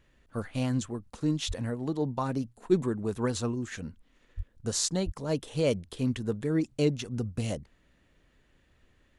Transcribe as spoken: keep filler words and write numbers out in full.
Her hands were clenched and her little body quivered with resolution. The snake-like head came to the very edge of the bed.